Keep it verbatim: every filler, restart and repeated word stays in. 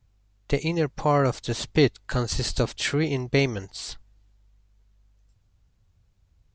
The inner part of the spit consists of three embayments.